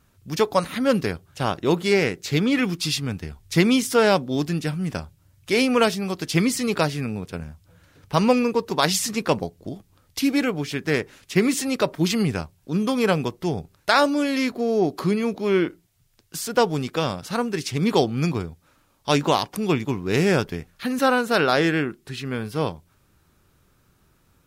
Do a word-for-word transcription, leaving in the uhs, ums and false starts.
무조건 하면 돼요. 자, 여기에 재미를 붙이시면 돼요. 재미있어야 뭐든지 합니다. 게임을 하시는 것도 재밌으니까 하시는 거잖아요. 밥 먹는 것도 맛있으니까 먹고, 티비를 보실 때 재밌으니까 보십니다. 운동이란 것도 땀 흘리고 근육을 쓰다 보니까 사람들이 재미가 없는 거예요. 아, 이거 아픈 걸 이걸 왜 해야 돼? 한 살 한 살 나이를 드시면서